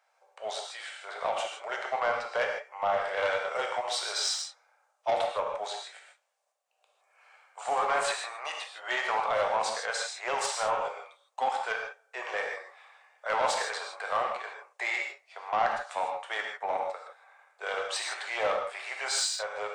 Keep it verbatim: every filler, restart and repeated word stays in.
positief. Er zijn absoluut moeilijke momenten bij, maar uh, de uitkomst is altijd wel positief. Voor de mensen die niet weten wat ayahuasca is, heel snel een korte inleiding. Ayahuasca is een drank, een thee, gemaakt van twee planten. De Psychotria viridis en de